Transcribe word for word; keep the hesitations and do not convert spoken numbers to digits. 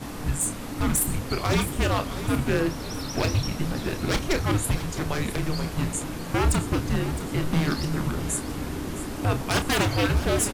is go to sleep, but I cannot go to bed. Well, I can get in my bed, but I can't go to sleep until my, I know my kids both are slept in and they are in their rooms. Um, I've got a podcast